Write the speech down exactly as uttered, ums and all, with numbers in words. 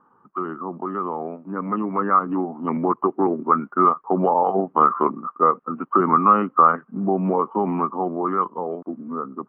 เคยเขาบ่อยากเอายังมาอยู่มายาอยู่ยังบ่ตกลงกันเถื่อเขาบ่เอาประชาชนก็มันจะเคยมันน้อยกายบ่เหมาะสมเขาบ่อยากเอาทุกเงินกับ